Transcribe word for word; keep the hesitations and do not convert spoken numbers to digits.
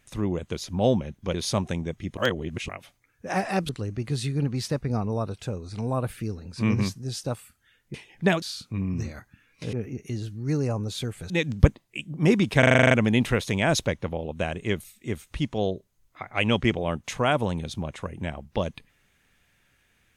through at this moment, but is something that people are aware of. Absolutely, because you're going to be stepping on a lot of toes and a lot of feelings. I mean, mm-hmm. this, this stuff now it's mm. there. It is really on the surface. But maybe kind of an interesting aspect of all of that, if if people, I know people aren't traveling as much right now, but